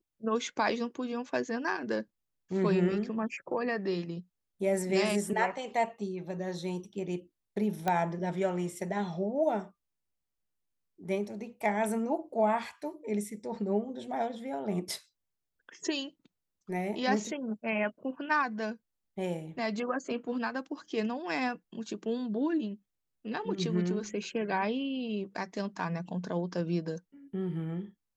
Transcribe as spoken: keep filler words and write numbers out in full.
meus pais não podiam fazer nada. Foi meio que Uhum. uma escolha dele, E às né? vezes, na tentativa da gente querer privado da violência da rua, dentro de casa, no quarto, ele se tornou um dos maiores violentos, Sim, né? e Muito, assim, é por nada, é. né? Digo assim, por nada porque não é, um tipo, um bullying, não é motivo de Uhum, você chegar e atentar, né, contra outra vida. uhum.